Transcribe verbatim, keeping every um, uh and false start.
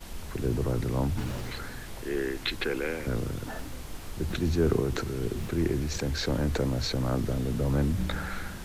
pour les droits de l'homme. Et tutélaire. Euh, et plusieurs autres prix et distinctions internationales dans le domaine